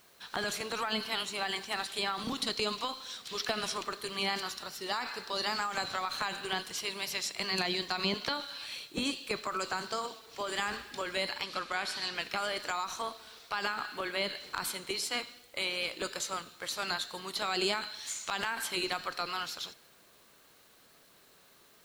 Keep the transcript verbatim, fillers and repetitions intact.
a doscientos valencianos y valencianas que llevan mucho tiempo buscando su oportunidad en nuestra ciudad, que podrán ahora trabajar durante seis meses en el ayuntamiento y que, por lo tanto, podrán volver a incorporarse en el mercado de trabajo para volver a sentirse eh, lo que son personas con mucha valía para seguir aportando a nuestra sociedad.